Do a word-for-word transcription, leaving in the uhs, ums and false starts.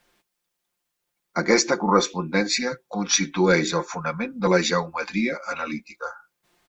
Aquesta correspondència constitueix el fonament de la geometria analítica.